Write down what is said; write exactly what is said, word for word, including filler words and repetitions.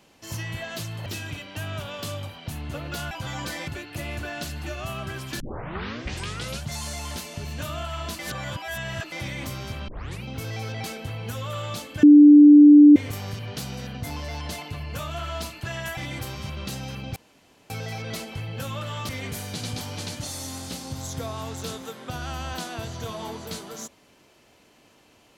Scars of the mind.